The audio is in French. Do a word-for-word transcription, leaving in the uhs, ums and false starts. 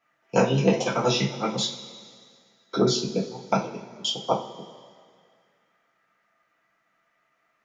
La ville a été ravagée par un incendie, Klaus également, malgré que son parcours.